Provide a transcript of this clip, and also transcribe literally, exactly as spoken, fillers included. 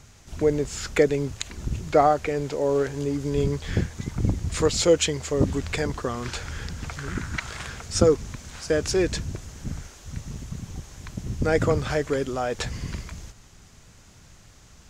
when it's getting dark and or in the evening for searching for a good campground. So that's it. Nikon high grade light.